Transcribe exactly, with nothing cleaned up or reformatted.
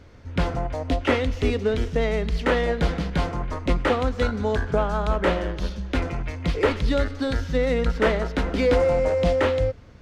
Can't feel the same strength and causing more problems. It's just a senseless game.